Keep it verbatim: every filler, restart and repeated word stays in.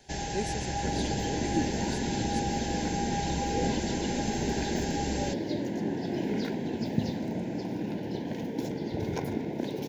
This is a question that we can ask.